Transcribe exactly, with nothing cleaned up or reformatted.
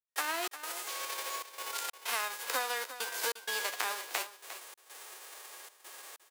I have curler beads with me that I, I